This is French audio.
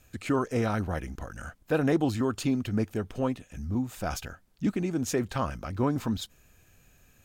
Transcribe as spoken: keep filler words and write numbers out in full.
Secure A I writing partner that enables your team to make their point and move faster. You can even save time by going from